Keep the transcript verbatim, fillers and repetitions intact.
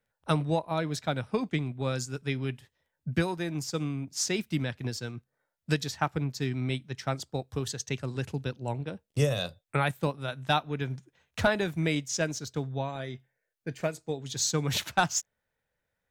And what I was kind of hoping was that they would build in some safety mechanism that just happened to make the transport process take a little bit longer. Yeah. And I thought that that would have kind of made sense as to why the transport was just so much faster.